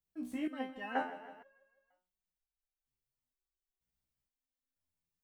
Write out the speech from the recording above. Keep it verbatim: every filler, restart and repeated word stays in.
See my cat?